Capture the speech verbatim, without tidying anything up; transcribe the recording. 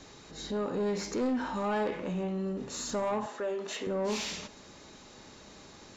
So a still hard and soft French loaf